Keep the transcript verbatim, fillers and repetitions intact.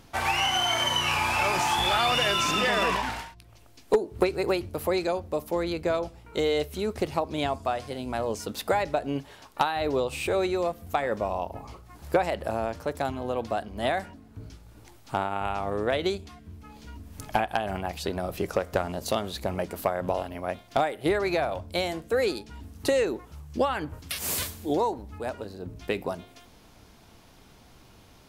That was loud and scary. Oh, wait, wait, wait, before you go, before you go, if you could help me out by hitting my little subscribe button, I will show you a fireball. Go ahead, uh, click on the little button there. Alrighty. I, I don't actually know if you clicked on it, so I'm just gonna make a fireball anyway. All right, here we go. In three, two, one. Whoa, that was a big one.